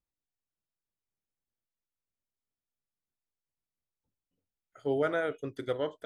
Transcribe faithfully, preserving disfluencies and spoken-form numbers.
هو انا كنت جربت